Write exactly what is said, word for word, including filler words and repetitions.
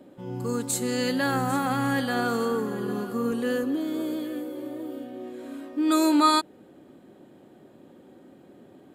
कुछ लालाओ गुल में नुमा